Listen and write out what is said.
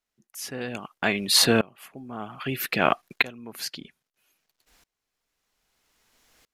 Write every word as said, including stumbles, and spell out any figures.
Itzer a une sœur, Frouma Rivka Kalmovski.